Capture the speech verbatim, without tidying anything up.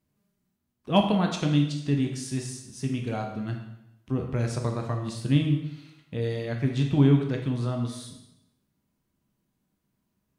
automaticamente teria que ser, ser migrado, né, para essa plataforma de streaming. É, acredito eu que daqui a uns anos